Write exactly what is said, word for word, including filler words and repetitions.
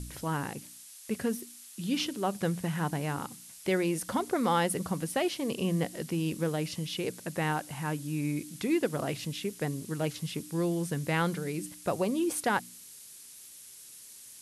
flag, because you should love them for how they are. There is compromise and conversation in the relationship about how you do the relationship and relationship rules and boundaries. But when you start